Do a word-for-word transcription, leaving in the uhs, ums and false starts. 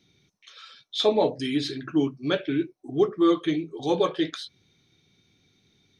Some of these include metal, woodworking, robotics,